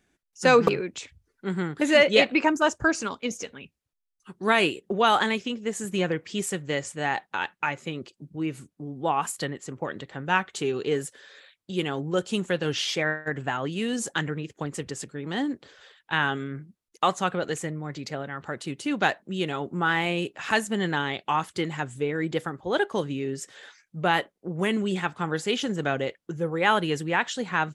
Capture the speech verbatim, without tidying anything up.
So mm-hmm. huge. Because mm-hmm. it, yeah. it becomes less personal instantly. Right. Well, and I think this is the other piece of this that I, I think we've lost, and it's important to come back to, is, you know, looking for those shared values underneath points of disagreement. Um, I'll talk about this in more detail in our part two too, but, you know, my husband and I often have very different political views, but when we have conversations about it, the reality is we actually have